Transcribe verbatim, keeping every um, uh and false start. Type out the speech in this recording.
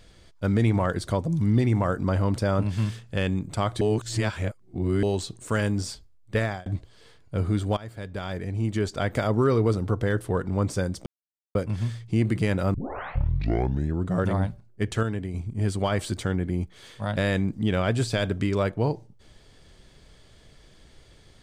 a mini mart. It's called the Mini Mart in my hometown, mm-hmm. and talked to folks, yeah, yeah, friends, dad, uh, whose wife had died. And he just, I, I really wasn't prepared for it in one sense, but, but mm-hmm. he began on me regarding right. eternity, his wife's eternity. Right. And, you know, I just had to be like, well,